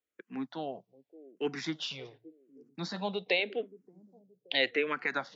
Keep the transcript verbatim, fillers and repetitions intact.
muito objetivo. No segundo tempo, é, tem uma queda